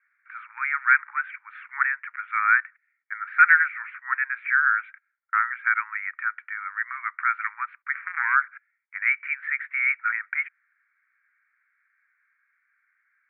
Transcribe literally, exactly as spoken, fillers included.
Missus William Rehnquist was sworn in to preside, and the senators were sworn in as jurors. Congress had only attempted to remove a president once before, in eighteen sixty-eight, in the impeachment.